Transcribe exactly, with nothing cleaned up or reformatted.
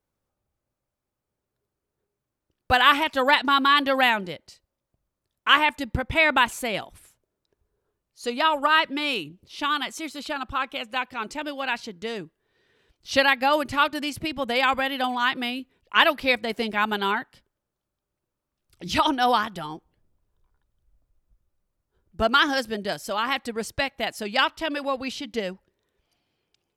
But I have to wrap my mind around it. I have to prepare myself. So y'all write me, Shauna at seriously shauna podcast dot com. Tell me what I should do. Should I go and talk to these people? They already don't like me. I don't care if they think I'm an narc. Y'all know I don't. But my husband does, so I have to respect that. So y'all tell me what we should do.